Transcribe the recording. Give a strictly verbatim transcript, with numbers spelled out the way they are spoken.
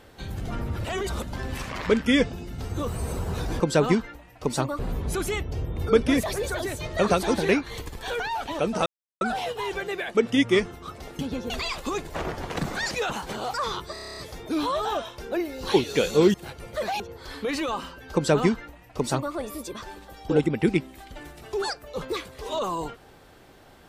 Bên kia. Không sao chứ? Không sao. Bên kia. Cẩn thận, cẩn thận đi. Cẩn thận. Bên kia kìa. Ôi trời ơi. Không sao chứ? Không sao. Cô lo cho mình trước đi.